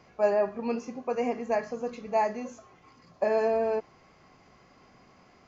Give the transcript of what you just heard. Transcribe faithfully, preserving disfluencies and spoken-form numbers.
para, para o município poder realizar suas atividades uh,